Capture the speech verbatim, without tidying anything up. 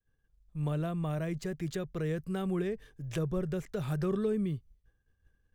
मला मारायच्या तिच्या प्रयत्नामुळे जबरदस्त हादरलोय मी.